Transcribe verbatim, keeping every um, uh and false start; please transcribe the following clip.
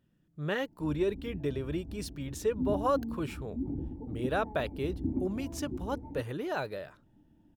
मैं कूरियर की डिलीवरी की स्पीड से बहुत खुश हूँ। मेरा पैकेज उम्मीद से बहुत पहले आ गया।